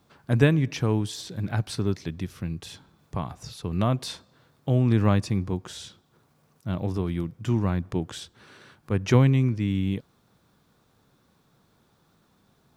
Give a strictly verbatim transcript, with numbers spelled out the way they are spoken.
And then you chose an absolutely different path. So not only writing books, uh, although you do write books, but joining the